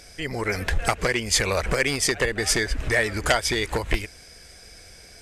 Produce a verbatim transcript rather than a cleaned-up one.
Primul rând, a părinților. Părinții trebuie să dea educație copiii.